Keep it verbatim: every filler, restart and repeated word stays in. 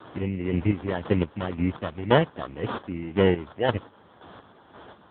in the enthusiasm of my youth, I've been at on this, the very water